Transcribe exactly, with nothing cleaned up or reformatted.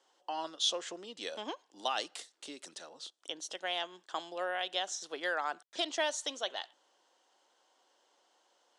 on social media. Mm-hmm. Like, Kia can tell us. Instagram, Tumblr, I guess, is what you're on. Pinterest, things like that.